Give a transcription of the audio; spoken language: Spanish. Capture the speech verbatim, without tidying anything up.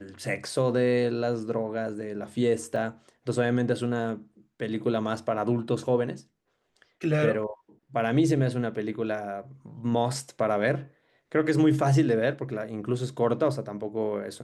el sexo, de las drogas, de la fiesta. Entonces, obviamente es una película más para adultos jóvenes, Claro. pero para mí se me hace una película must para ver. Creo que es muy fácil de ver porque la- incluso es corta, o sea, tampoco es